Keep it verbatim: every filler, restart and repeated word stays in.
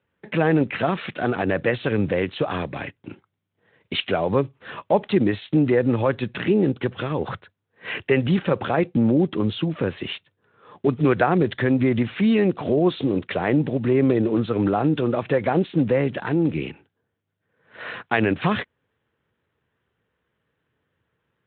kleinen Kraft an einer besseren Welt zu arbeiten. Ich glaube, Optimisten werden heute dringend gebraucht, denn die verbreiten Mut und Zuversicht. Und nur damit können wir die vielen großen und kleinen Probleme in unserem Land und auf der ganzen Welt angehen. Einen Fach